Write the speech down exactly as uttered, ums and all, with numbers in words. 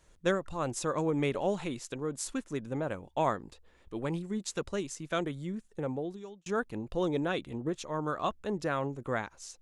Thereupon Sir Owen made all haste and rode swiftly to the meadow, armed. But when he reached the place he found a youth in a mouldy old jerkin pulling a knight in rich armour up and down the grass.